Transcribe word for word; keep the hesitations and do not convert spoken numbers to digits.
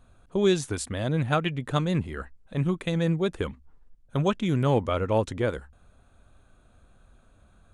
Who is this man, and how did he come in here, and who came in with him, and what do you know about it altogether?